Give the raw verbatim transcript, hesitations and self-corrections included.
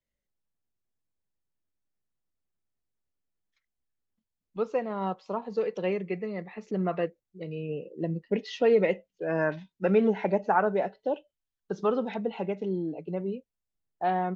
بص انا بصراحه ذوقي اتغير جدا، يعني بحس لما بد... يعني لما كبرت شويه بقيت آه، بميل للحاجات العربي اكتر، بس برضو بحب الحاجات الاجنبي.